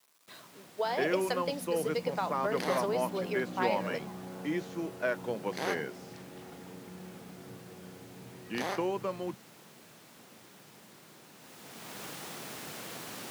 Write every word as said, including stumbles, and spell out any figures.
What is Eu não something sou specific about responsável Bert that's pela always morte lit your deste fire? homem. Isso é com vocês. E toda multidão.